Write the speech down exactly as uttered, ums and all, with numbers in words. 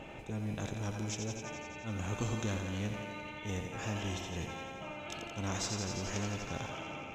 hogaamiyeen arrimaha bulshada ama ha ka hogaamiyeen ee maxaa la dhihi jiray ganacsiga iyo waxyaabaha kale.